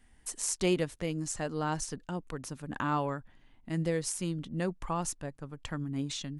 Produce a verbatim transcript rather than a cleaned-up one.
state of things had lasted upwards of an hour, and there seemed no prospect of a termination.